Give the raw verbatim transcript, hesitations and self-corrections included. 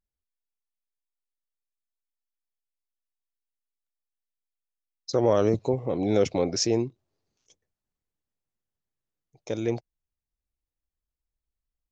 السلام عليكم، عاملين إيه يا باشمهندسين؟ اتكلمت